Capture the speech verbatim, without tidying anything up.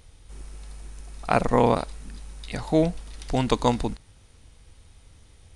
arroba yahoo punto com.